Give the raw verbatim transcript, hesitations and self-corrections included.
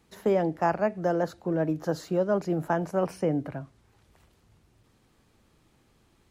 es feien càrrec de l'escolarització dels infants del centre.